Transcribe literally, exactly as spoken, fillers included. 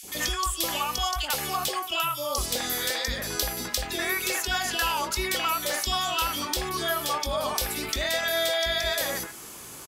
Eu sua boca, fogo pra você. Nem que seja a última pessoa do mundo, eu não vou te querer.